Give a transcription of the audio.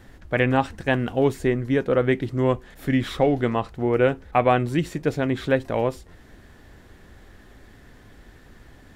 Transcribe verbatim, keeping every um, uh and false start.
bei den Nachtrennen aussehen wird oder wirklich nur für die Show gemacht wurde. Aber an sich sieht das ja nicht schlecht aus.